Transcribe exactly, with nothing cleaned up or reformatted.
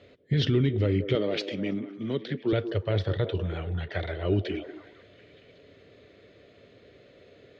És l'únic vehicle d'abastiment no tripulat capaç de retornar una càrrega útil.